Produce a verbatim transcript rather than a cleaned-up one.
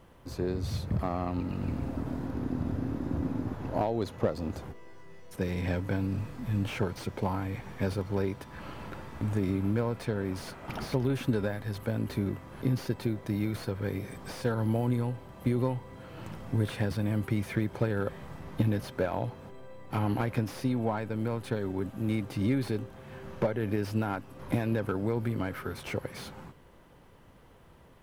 is um, always present. They have been in short supply as of late. The military's solution to that has been to institute the use of a ceremonial bugle, which has an M P three player in its bell. Um, I can see why the military would need to use it, but it is not and never will be my first choice.